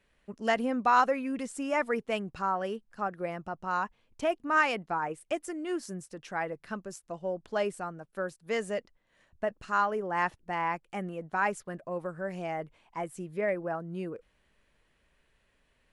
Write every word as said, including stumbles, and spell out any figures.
Let him bother you to see everything, Polly, called Grandpapa. Take my advice. It's a nuisance to try to compass the whole place on the first visit. But Polly laughed back, and the advice went over her head, as he very well knew it